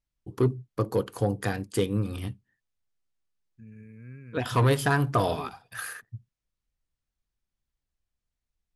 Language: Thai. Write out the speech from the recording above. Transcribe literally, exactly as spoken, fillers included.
ปุ๊บปรากฏโครงการเจ๊งอย่างเงี้ยอืมแล้วเขาไม่สร้างต่ออะ